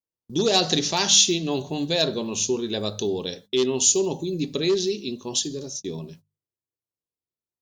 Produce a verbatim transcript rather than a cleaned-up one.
Due altri fasci non convergono sul rilevatore e non sono quindi presi in considerazione.